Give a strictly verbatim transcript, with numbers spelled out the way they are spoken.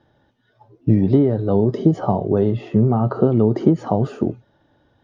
羽裂楼梯草为荨麻科楼梯草属。